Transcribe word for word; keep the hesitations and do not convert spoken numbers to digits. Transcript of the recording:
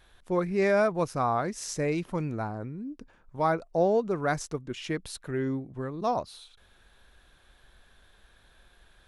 For here was I safe on land, while all the rest of the ship's crew were lost.